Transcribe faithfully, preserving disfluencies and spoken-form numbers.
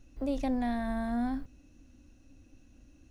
ดีกันนะ